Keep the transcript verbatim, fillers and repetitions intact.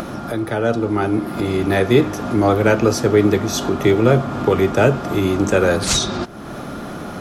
Encara el roman inèdit, malgrat la seva indiscutible qualitat i interès.